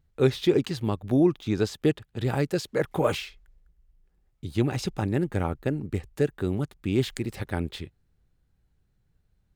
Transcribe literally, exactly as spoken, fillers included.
أسۍ چھ أکس مقبول چیزس پیٹھ رعایتس پیٹھ خۄش یم اسہ پننین گراكن بہتر قۭمتھ پیش کٔرتھ ہیكان چھ ۔